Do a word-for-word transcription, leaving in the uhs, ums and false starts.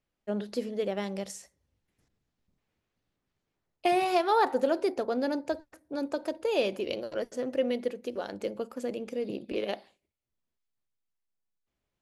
Erano tutti i film degli Avengers. Eh, ma guarda, te l'ho detto, quando non, toc- non tocca a te ti vengono sempre in mente tutti quanti, è un qualcosa di incredibile.